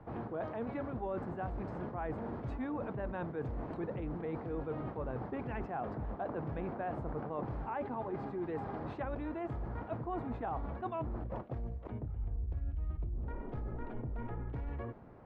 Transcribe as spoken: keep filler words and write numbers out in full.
where M G M Rewards has asked me to surprise two of their members with a makeover before their big night out at the Mayfair Supper Club. I can't wait to do this. Shall we do this? Of course we shall. Come on.